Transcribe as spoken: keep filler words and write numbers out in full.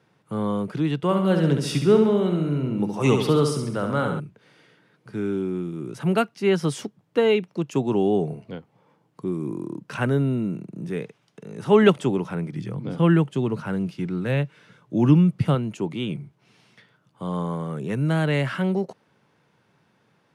어 그리고 이제 또 한 가지는 지금은 뭐 거의 없어졌습니다만 그 삼각지에서 숙대 입구 쪽으로 네. 그 가는 이제 서울역 쪽으로 가는 길이죠. 네. 서울역 쪽으로 가는 길에 오른편 쪽이 어 옛날에 한국